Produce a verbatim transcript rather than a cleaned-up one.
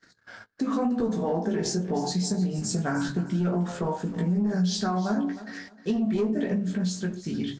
Toegang tot waterreservasie se menseregte D A vra vir dringende herstelwerk en beter infrastruktuur